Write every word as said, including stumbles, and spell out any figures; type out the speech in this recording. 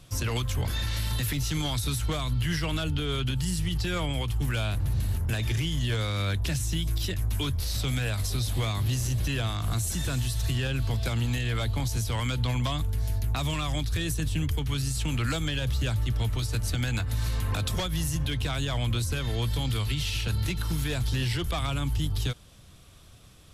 C'est le retour. Effectivement, ce soir du journal de, de dix-huit heures, on retrouve la, la grille euh, classique. Haute sommaire ce soir, visiter un, un site industriel pour terminer les vacances et se remettre dans le bain avant la rentrée. C'est une proposition de l'Homme et la Pierre qui propose cette semaine à trois visites de carrière en Deux-Sèvres, autant de riches découvertes. Les Jeux paralympiques